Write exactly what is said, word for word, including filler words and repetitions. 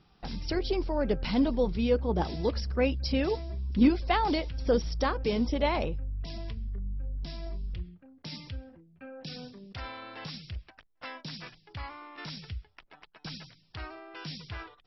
Searching for a dependable vehicle that looks great too? You found it, so stop in today.